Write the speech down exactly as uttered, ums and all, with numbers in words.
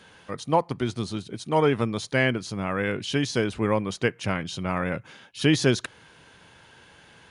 It's not the businesses. It's not even the standard scenario. She says we're on the step change scenario. She says